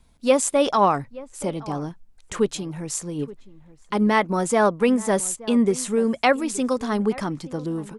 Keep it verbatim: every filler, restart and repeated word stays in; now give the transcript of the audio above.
Yes, they are, said Adela, twitching her sleeve. And Mademoiselle brings us in this room every single time we come to the Louvre.